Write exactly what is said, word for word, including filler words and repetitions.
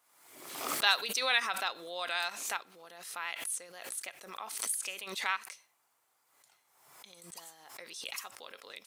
But we do want to have that water, that water fight, so let's get them off the skating track. And uh, over here, have water balloon.